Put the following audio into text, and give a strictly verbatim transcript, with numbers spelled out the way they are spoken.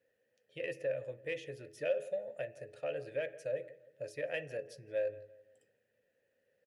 Hier ist der Europäische Sozialfonds ein zentrales Werkzeug, das wir einsetzen werden.